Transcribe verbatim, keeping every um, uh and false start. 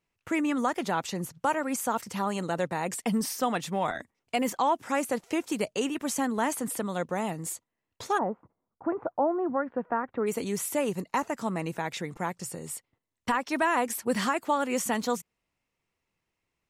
premium luggage options, buttery soft Italian leather bags, and so much more. And is all priced at fifty to eighty percent less than similar brands. Plus, Quince only works with factories that use safe and ethical manufacturing practices. Pack your bags with high-quality essentials.